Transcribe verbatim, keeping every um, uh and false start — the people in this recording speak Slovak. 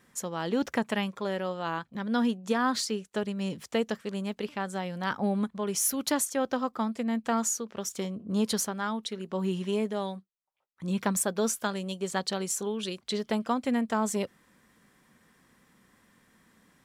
Ľudka Trenklerová a mnohí ďalší, ktorí mi v tejto chvíli neprichádzajú na um, boli súčasťou toho Continentalsu, proste niečo sa naučili, Boh ich viedol, niekam sa dostali, niekde začali slúžiť. Čiže ten Continentals je